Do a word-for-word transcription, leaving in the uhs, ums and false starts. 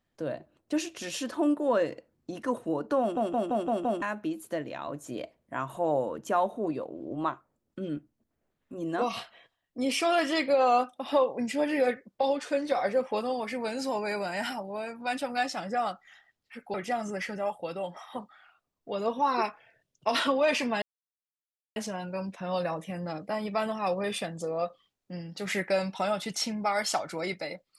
对，就是只是通过一个活动，动动动动动大家彼此的了解，然后交互有无嘛。嗯，你哇，呢？你说的这个，哦，你说这个包春卷儿这活动，我是闻所未闻呀，我完全不敢想象，是过这样子的社交活动。我的话，哦，我也是蛮喜欢跟朋友聊天的，但一般的话，我会选择，嗯，就是跟朋友去清吧儿小酌一杯。